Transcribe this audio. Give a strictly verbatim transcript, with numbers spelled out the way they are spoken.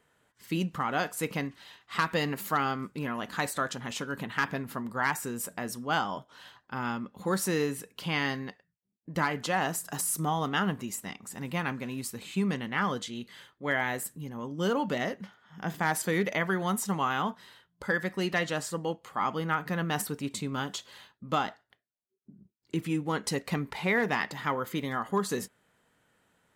feed products. It can happen from, you know, like high starch and high sugar can happen from grasses as well. Um, horses can digest a small amount of these things. And again, I'm going to use the human analogy, whereas, you know, a little bit of fast food every once in a while, perfectly digestible, probably not going to mess with you too much. But if you want to compare that to how we're feeding our horses,